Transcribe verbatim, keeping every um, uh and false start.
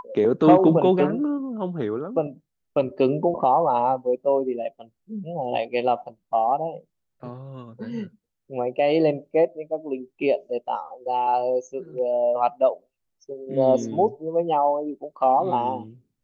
Kiểu tôi Không, cũng phần cố gắng, cứng không hiểu lắm. phần phần cứng cũng khó mà, với tôi thì lại phần cứng là lại cái là phần khó đấy. Ồ, thế hả? Mấy cái liên kết với các linh kiện để tạo ra sự ờ, hoạt động, sự ờ, smooth Ừ, với nhau thì cũng khó mà. ừ.